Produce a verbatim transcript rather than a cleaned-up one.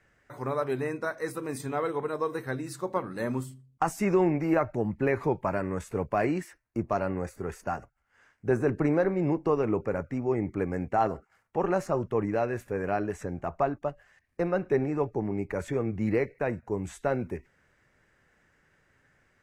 Jornada violenta, esto mencionaba el gobernador de Jalisco, Pablo Lemus. Ha sido un día complejo para nuestro país y para nuestro estado. Desde el primer minuto del operativo implementado por las autoridades federales en Tapalpa, he mantenido comunicación directa y constante